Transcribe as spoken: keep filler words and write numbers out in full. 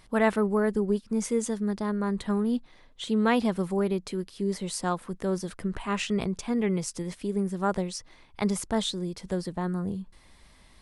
Whatever were the weaknesses of Madame Montoni, she might have avoided to accuse herself with those of compassion and tenderness to the feelings of others, and especially to those of Emily.